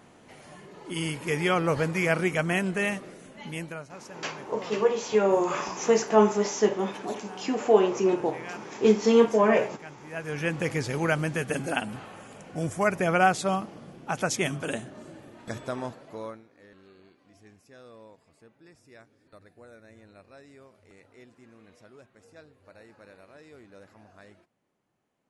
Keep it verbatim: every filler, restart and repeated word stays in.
Y que Dios los bendiga ricamente mientras hacen lo mejor. Okay, what is your first come, first serve? What is Q four in Singapore? In Singapore, right? Cantidad de oyentes que seguramente tendrán. Un fuerte abrazo. Hasta siempre. Acá estamos con el licenciado José Plesia. Lo recuerdan ahí en la radio. Eh, él tiene un saludo especial para ir para la radio y lo dejamos ahí.